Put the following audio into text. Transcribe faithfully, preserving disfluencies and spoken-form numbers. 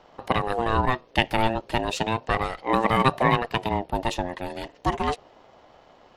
para hacer una obra que, que, que no sirve para lograr el problema que tiene el puente sobre el riachuelo.